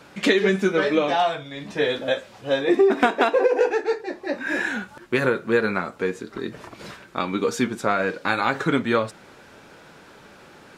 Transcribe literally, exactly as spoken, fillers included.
Came into the vlog. Down into it like we had a we had a nap basically. Um, we got super tired and I couldn't be asked.